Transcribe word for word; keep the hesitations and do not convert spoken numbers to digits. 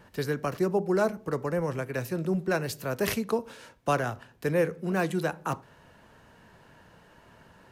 Desde el Partido Popular proponemos la creación de un plan estratégico para tener una ayuda a